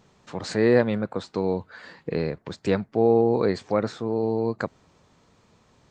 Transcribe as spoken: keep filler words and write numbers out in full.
forcé, a mí me costó eh, pues tiempo, esfuerzo,